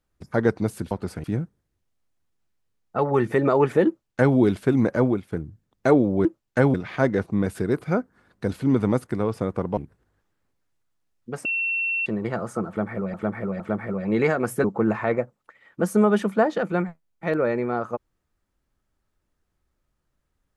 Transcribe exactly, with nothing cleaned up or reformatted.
حاجه تمثل تسعة وتسعين فيها. اول فيلم اول فيلم اول فيلم اول فيلم اول اول حاجه في مسيرتها كان فيلم ذا ماسك اللي هو سنه أربعة. بس ان ليها اصلا افلام حلوه افلام حلوه افلام حلوه يعني ليها مثل وكل حاجه. بس ما بشوفلهاش افلام حلوه يعني ما